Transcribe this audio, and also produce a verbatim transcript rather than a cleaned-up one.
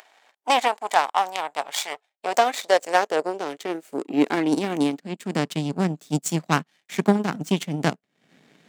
内政部长奥尼尔表示，由当时的泽拉德工党政府于二零一二年推出的这一问题计划是工党继承的。